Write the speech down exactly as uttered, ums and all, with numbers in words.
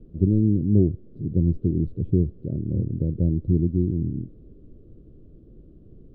mot den historiska kyrkan och den teologin